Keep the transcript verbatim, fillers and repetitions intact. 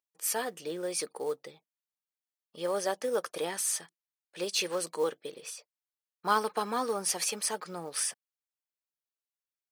отца длилось годы. Его затылок трясся, плечи его сгорбились. Мало-помалу он совсем согнулся.